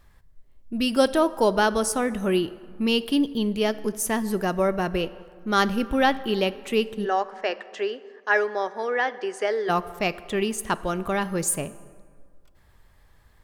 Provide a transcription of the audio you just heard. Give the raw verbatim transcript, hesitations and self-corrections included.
বিগত কবা বছৰ ধৰি মেক ইন ইণ্ডিয়াক উৎসাহ যোগাবৰ বাবে মাধেপুৰাত ইলেক্ট্ৰিক লক ফেক্টৰী আৰু মহৌৰাত ডিজেল লক ফেক্টৰী স্থাপন কৰা হৈছে।